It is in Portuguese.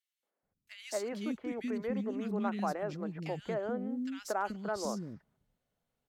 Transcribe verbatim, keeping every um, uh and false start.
É isso que o primeiro domingo na quaresma de qualquer ano traz para nós.